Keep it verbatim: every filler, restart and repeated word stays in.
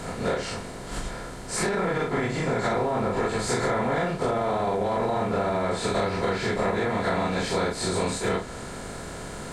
Дальше. Следом идет поединок Орландо против Сакрамента. У Орландо все так же большие проблемы. Команда начала этот сезон с трех